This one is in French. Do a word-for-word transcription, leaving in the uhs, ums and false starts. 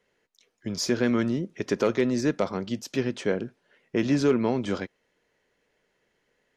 Une cérémonie était organisée par un guide spirituel, et l'isolement durait.